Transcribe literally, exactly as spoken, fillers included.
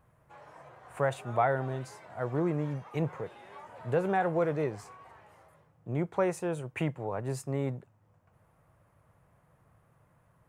fresh environments. I really need input. It doesn't matter what it is. New places or people, I just need